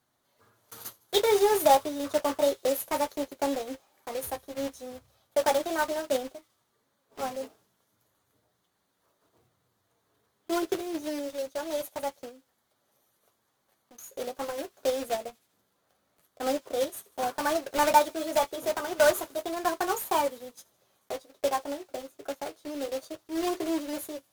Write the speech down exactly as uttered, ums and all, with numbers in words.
E do Giuseppe, gente, eu comprei esse casaquinho aqui também. Olha só que lindinho. Foi quarenta e nove reais e noventa centavos. Olha. Muito lindinho, gente. Eu amei esse casaquinho. Ele é tamanho três, olha. Tamanho três. É, tamanho, na verdade, o Giuseppe tem que ser tamanho dois, só que dependendo da roupa não serve, gente. Eu tive que pegar tamanho três. Ficou certinho nele. Eu achei muito lindinho esse,